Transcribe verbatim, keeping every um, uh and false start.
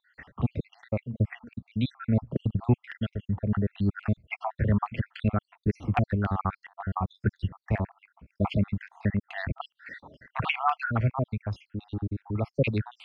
di una presentazione del film per remarcare la complessità della specifica la presentazione interna. La tematica sulla storia dei